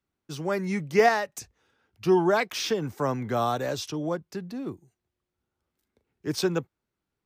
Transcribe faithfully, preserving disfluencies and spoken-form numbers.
is when you get direction from God as to what to do. It's in the